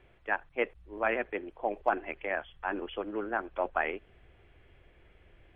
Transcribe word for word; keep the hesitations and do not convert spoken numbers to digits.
จะเฮ็ดไว้ให้เป็นของขวัญให้แก่อนุชนรุ่นหลังต่อไป